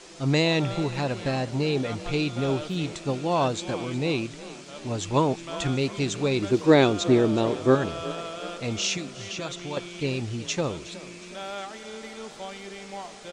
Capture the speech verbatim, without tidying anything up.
A man who had a bad name and paid no heed to the laws that were made was wont to make his way to the grounds near Mount Vernon and shoot just what game he chose.